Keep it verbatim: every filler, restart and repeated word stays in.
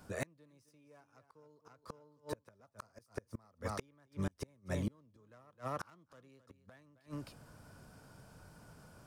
الإندونيسية أكل أكل تتلقى استثمار بقيمة مئتين مليون دولار عن طريق بنك